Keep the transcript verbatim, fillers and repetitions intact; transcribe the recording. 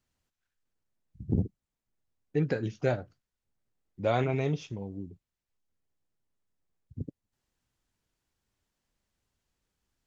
انت الفتها. ده انا انا مش موجوده.